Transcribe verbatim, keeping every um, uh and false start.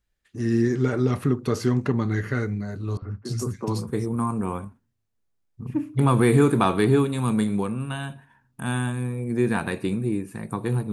Y la, la fluctuación que maneja en eh, los Tôi, tôi distintos. về hưu non rồi. Nhưng mà về hưu thì bảo về hưu, nhưng mà mình muốn à, à, dư giả tài chính thì sẽ có kế hoạch